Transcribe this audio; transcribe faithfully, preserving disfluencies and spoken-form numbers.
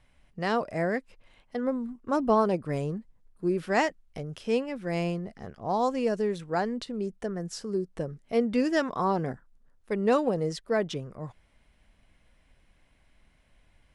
Now Eric and Mabanagrain, Guivret and King of Rain, and all the others run to meet them and salute them, and do them honor, for no one is grudging or